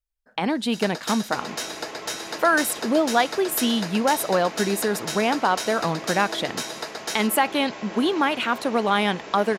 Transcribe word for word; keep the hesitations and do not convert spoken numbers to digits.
energy going to come from? First, we'll likely see U S oil producers ramp up their own production. And second, we might have to rely on other